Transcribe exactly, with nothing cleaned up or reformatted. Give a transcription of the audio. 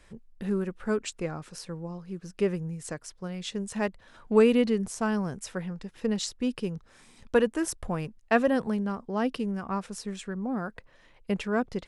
who had approached the officer while he was giving these explanations, had waited in silence for him to finish speaking, but at this point, evidently not liking the officer's remark, interrupted